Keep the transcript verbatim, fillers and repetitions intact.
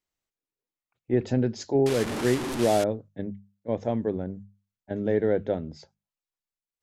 He attended school at Great Ryle in Northumberland and later at Duns.